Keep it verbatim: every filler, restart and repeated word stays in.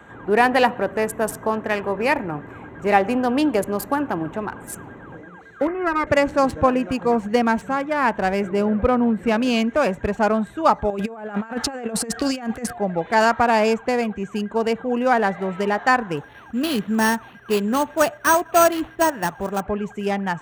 durante las protestas contra el gobierno. Geraldine Domínguez nos cuenta mucho más. Unión a presos políticos de Masaya, a través de un pronunciamiento, expresaron su apoyo a la marcha de los estudiantes convocada para este veinticinco de julio a las dos de la tarde, misma que no fue autorizada por la Policía Nacional.